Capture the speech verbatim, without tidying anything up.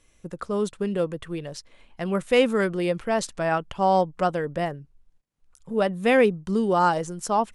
with a closed window between us, and were favorably impressed by our tall brother Ben, who had very blue eyes and soft